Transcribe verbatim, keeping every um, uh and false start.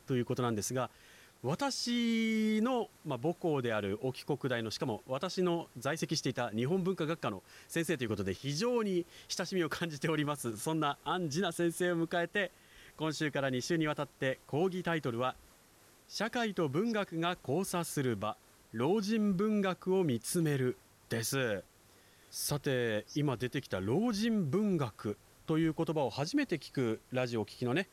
ということなんですが、私の、まあ、母校である隠岐国大の、しかも私の在籍していた日本文化学科の先生ということで、非常に親しみを感じております。そんな安治那先生を迎えて、今週からに週にわたって講義タイトルは社会と文学が交差する場、老人文学を見つめるです。さて、今出てきた老人文学という言葉を初めて聞くラジオを聞きのね